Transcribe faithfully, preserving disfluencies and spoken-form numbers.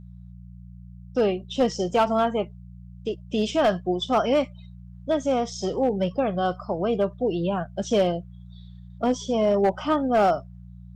对，确实交通那些的的确很不错，因为那些食物每个人的口味都不一样，而且而且我看了